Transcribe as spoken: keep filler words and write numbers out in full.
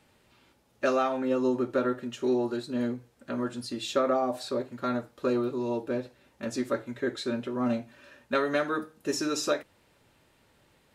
allow me a little bit better control. There's no emergency shut off, so I can kind of play with it a little bit and see if I can coax it into running. Now remember, this is a second